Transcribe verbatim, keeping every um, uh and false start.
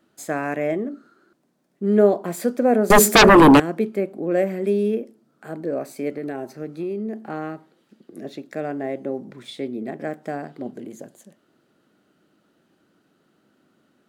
sáren. No a sotva rozestavili nábytek, ulehli a bylo asi jedenáct hodin a říkala najednou bušení na data, mobilizace.